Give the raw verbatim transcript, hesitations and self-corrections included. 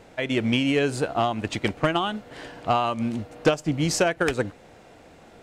variety of medias um, that you can print on. Um, Dusty Beesucker is a